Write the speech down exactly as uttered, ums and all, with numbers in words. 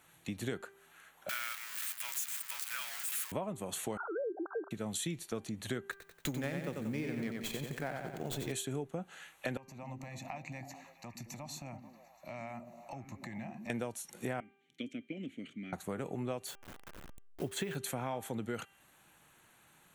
die druk. Uh, wat, wat wel verwarrend was voor je dan ziet dat die druk toeneemt, dat we meer en meer patiënten krijgen op onze eerste hulpen. En dat er dan opeens uitlekt dat de terrassen uh, open kunnen. En dat, ja, dat daar plannen voor gemaakt worden, omdat op zich het verhaal van de burger